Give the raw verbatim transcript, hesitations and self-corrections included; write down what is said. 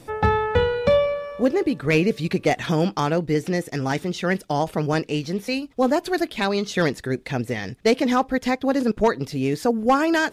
Wouldn't it be great if you could get home, auto, business, and life insurance all from one agency? Well, that's where the Cowie Insurance Group comes in. They can help protect what is important to you, so why not